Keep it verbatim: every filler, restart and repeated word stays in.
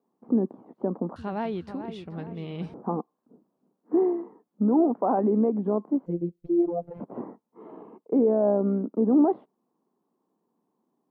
qui soutient ton travail et tout. Je suis en mode, mais... Enfin, non, enfin, les mecs gentils, c'est les pires, en fait. Et, euh, et donc, moi, je